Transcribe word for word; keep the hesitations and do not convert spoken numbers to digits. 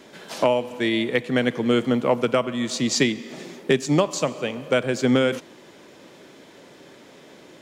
of the ecumenical movement of the W C C. It's not something that has emerged